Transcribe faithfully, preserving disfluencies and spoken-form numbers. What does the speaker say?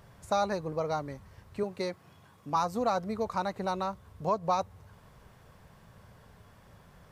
साल है गुलबर्गा में, क्योंकि माजूर आदमी को खाना खिलाना बहुत बात